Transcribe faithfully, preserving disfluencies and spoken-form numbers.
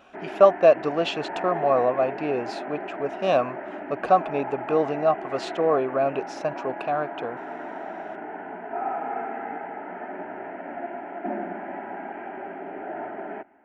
He felt that delicious turmoil of ideas which, with him, accompanied the building up of a story round its central character.